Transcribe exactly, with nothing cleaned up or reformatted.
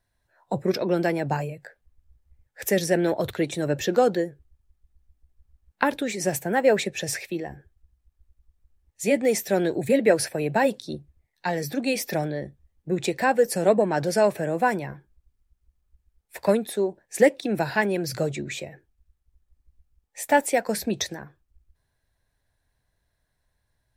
Oprócz oglądania bajek. Chcesz ze mną odkryć nowe przygody? Artuś zastanawiał się przez chwilę. Z jednej strony uwielbiał swoje bajki, ale z drugiej strony był ciekawy, co Robo ma do zaoferowania. W końcu z lekkim wahaniem zgodził się. Stacja kosmiczna.